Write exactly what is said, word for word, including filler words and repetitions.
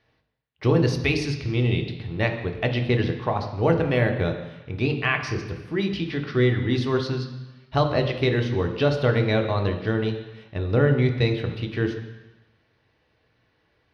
Join the Spaces community to connect with educators across North America and gain access to free teacher-created resources, help educators who are just starting out on their journey, and learn new things from teachers